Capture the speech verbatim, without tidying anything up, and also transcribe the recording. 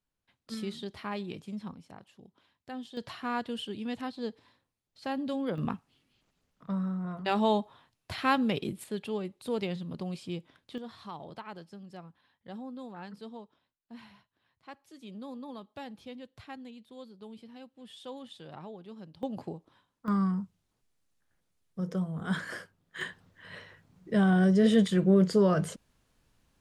其实他也经常下厨，但是他就是因为他是山东人嘛，啊，然后他每一次做做点什么东西，就是好大的阵仗，然后弄完之后，哎，他自己弄弄了半天，就摊了一桌子东西，他又不收拾，然后我就很痛苦。嗯，我懂了，呃，就是只顾做，